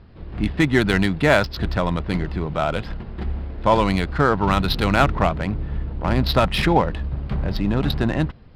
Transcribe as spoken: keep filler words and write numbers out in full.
He figured their new guests could tell him a thing or two about it. Following a curve around a stone outcropping, Ryan stopped short as he noticed an entrance.